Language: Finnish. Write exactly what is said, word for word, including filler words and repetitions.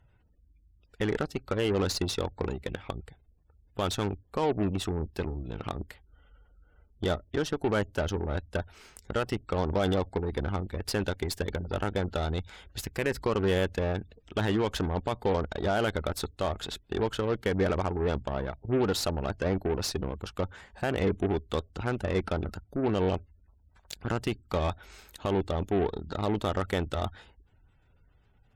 Eli ratikka ei ole siis joukkoliikennehanke, vaan se on kaupunkisuunnittelullinen hanke. Ja jos joku väittää sulla, että ratikka on vain joukkoliikennehanke, että sen takia sitä ei kannata rakentaa, niin pistä kädet korvien eteen, lähde juoksemaan pakoon ja äläkä katso taakse. Juokse oikein vielä vähän lujempaa ja huuda samalla, että en kuule sinua, koska hän ei puhu totta. Häntä ei kannata kuunnella. Ratikkaa halutaan, puu- halutaan rakentaa